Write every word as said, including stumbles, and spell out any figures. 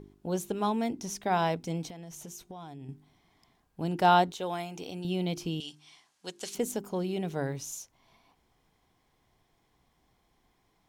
was the moment described in Genesis one, when God joined in unity with the physical universe.